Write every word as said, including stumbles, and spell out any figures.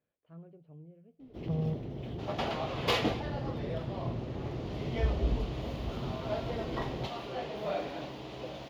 장을 좀 정리를 해주면 좋겠어요.